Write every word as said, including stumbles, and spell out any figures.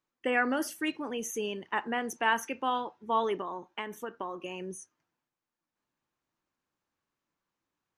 They are most frequently seen at men's basketball, volleyball, and football games.